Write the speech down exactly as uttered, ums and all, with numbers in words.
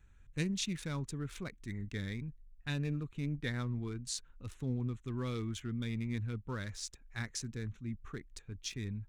Then she fell to reflecting again, and in looking downwards, a thorn of the rose remaining in her breast accidentally pricked her chin.